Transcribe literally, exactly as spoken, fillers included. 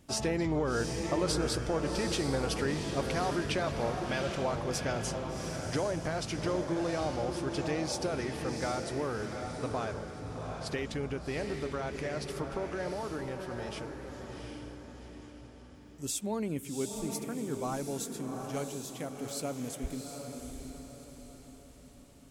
Sustaining Word, a listener-supported teaching ministry of Calvary Chapel, Manitowoc, Wisconsin. Join Pastor Joe Guglielmo for today's study from God's Word, the Bible. Stay tuned at the end of the broadcast for program ordering information. This morning, if you would, please turn in your Bibles to Judges chapter seven as we can